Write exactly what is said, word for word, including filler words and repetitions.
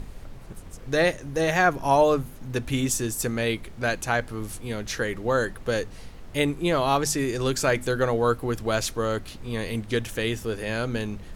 they they have all of the pieces to make that type of, you know, trade work. But and you know, obviously it looks like they're going to work with Westbrook, you know, in good faith with him, and